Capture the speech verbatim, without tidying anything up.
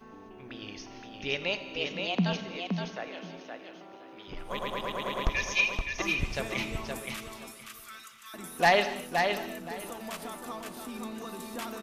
Mis... Tiene... Tiene... Nietos, nietos, años, años. Sí, chapi, chapi. La es... La es... La es...